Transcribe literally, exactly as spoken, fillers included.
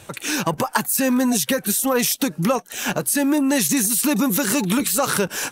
Aber erzähl mir nicht, Geld ist nur ein Stück Blatt. Erzähl mir nicht, dieses Leben wäre Glückssache.